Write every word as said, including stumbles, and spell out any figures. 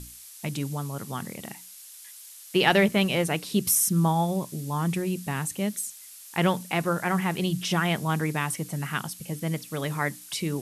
I do one load of laundry a day. The other thing is I keep small laundry baskets. I don't ever, I don't have any giant laundry baskets in the house because then it's really hard to